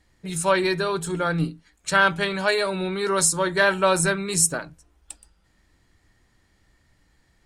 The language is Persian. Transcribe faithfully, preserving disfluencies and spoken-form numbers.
بیفایده و طولانی. کمپینهای عمومی رسواگر لازم نیستند.